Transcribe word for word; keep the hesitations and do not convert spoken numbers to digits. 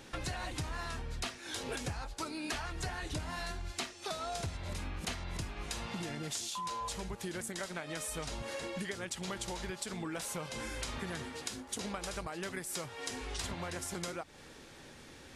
난 나쁜 남자야. 미안해 씨, 처음부터 이럴 생각은 아니었어. 네가 날 정말 좋아하게 될 줄은 몰랐어. 그냥 조금 만나다 말려 그랬어. 정말이었어. 너를